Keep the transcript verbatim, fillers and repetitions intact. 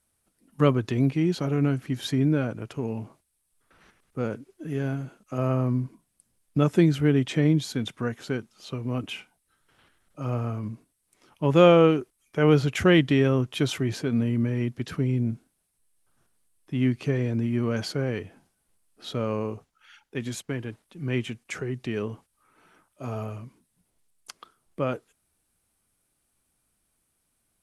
rubber dinghies. I don't know if you've seen that at all, but yeah, um, nothing's really changed since Brexit so much. Um, although there was a trade deal just recently made between the U K and the U S A, so they just made a major trade deal. Um, but